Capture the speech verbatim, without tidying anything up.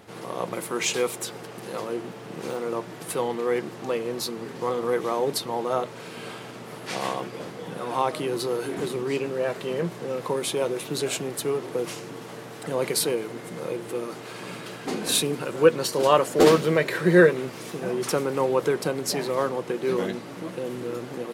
uh, my first shift. You know, I ended up filling the right lanes and running the right routes and all that. Um, you know, hockey is a is a read and react game, and of course, yeah, there's positioning to it. But you know, like I say, I've uh, seen, I've witnessed a lot of forwards in my career, and you know, you tend to know what their tendencies are and what they do, and, and uh, you know.